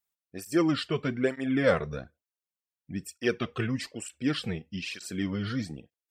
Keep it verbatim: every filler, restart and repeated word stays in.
Сделай что-то для миллиарда. Ведь это ключ к успешной и счастливой жизни.